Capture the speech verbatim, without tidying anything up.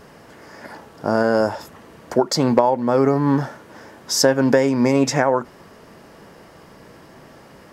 uh, fourteen baud modem, seven bay mini tower.